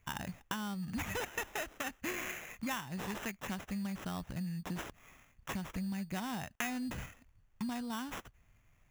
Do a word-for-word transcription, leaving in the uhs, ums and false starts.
Uh, um, yeah, it's just like trusting myself and just trusting my gut. And my last